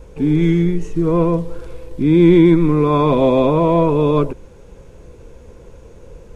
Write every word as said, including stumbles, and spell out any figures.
Tisia im lad